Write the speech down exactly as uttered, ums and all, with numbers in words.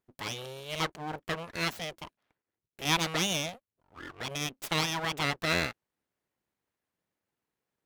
तैलपूर्तम् आसीत्। तेन मयि वमनेच्छा जाता।